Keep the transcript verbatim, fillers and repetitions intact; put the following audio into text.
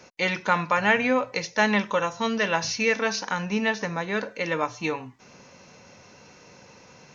El campanario está en el corazón de las sierras andinas de mayor elevación.